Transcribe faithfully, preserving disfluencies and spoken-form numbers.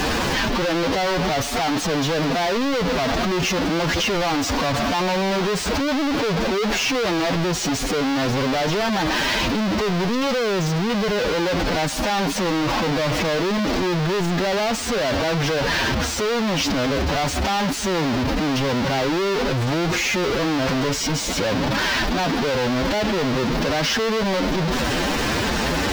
Кроме того, подстанция Джанбаи подключит Нахчеванскую автономную республику в общую энергосистему Азербайджана, интегрируя с гидроэлектростанциями Худафарин и Гызгаласы, а также солнечные электростанции Джанбаи в общую энергосистему. На первом этапе будет расширено и